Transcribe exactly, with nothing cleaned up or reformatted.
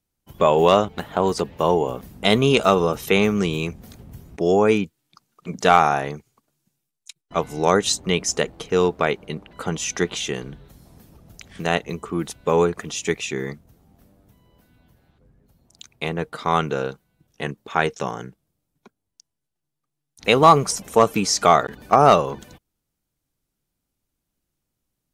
Boa? The hell is a boa? Any of a family boy die of large snakes that kill by in constriction. And that includes boa constrictor, anaconda, and python. A long fluffy scar. Oh.